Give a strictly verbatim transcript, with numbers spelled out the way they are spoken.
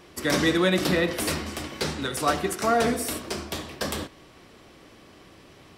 It's going to be the winner, kids. Looks like it's close.